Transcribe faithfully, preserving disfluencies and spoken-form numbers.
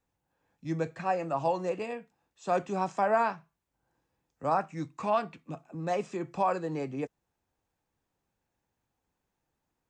you mekayim the whole neder, so to hafara. Right? You can't mayfir part of the neder.